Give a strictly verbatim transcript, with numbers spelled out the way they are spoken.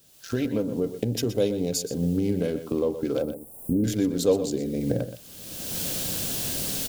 Treatment with intravenous immunoglobulin usually results in anemia.